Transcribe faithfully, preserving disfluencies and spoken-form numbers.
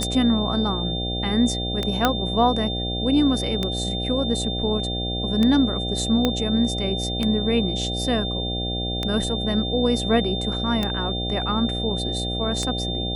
general alarm, and, with the help of Waldeck, William was able to secure the support of a number of the small German states in the Rhenish Circle, most of them always ready to hire out their armed forces for a subsidy